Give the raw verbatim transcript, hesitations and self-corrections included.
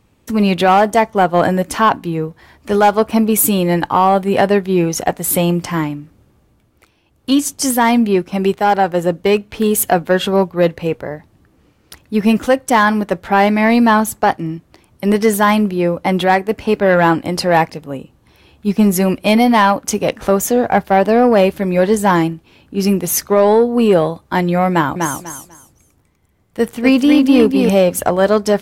When you draw a deck level in the top view, the level can be seen in all of the other views at the same time. Each design view can be thought of as a big piece of virtual grid paper. You can click down with the primary mouse button in the design view and drag the paper around interactively. You can zoom in and out to get closer or farther away from your design using the scroll wheel on your mouse. The three D view behaves a little different.